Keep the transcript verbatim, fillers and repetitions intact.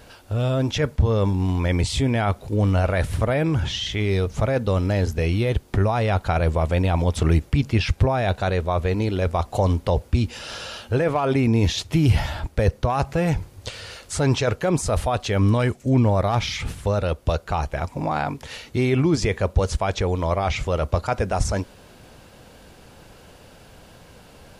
Încep emisiunea cu un refren și fredonez de ieri: ploaia care va veni a moțului Pitiș, ploaia care va veni le va contopi, le va liniști pe toate. Să încercăm să facem noi un oraș fără păcate. Acum e iluzie că poți face un oraș fără păcate, dar să